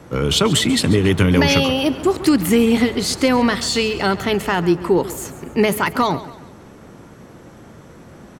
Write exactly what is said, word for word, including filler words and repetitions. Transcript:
Euh, ça aussi, ça mérite un lait ben, au chocolat. Pour tout dire, j'étais au marché en train de faire des courses. Mais ça compte.